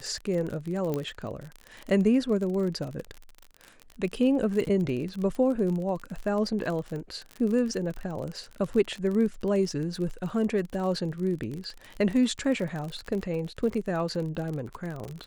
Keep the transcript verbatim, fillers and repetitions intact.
skin of yellowish color, and these were the words of it. The king of the Indies, before whom walk a thousand elephants, who lives in a palace, of which the roof blazes with a hundred thousand rubies, and whose treasure house contains twenty thousand diamond crowns,